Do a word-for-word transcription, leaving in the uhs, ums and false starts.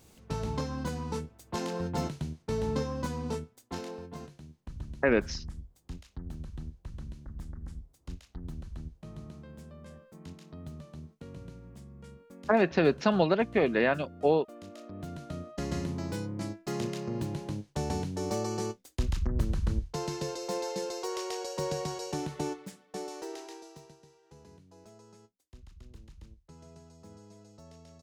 Evet. Evet, evet, tam olarak öyle. Yani o